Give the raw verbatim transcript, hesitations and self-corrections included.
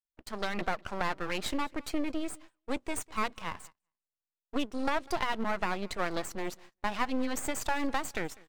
to learn about collaboration opportunities with this podcast. We'd love to add more value to our listeners by having you assist our investors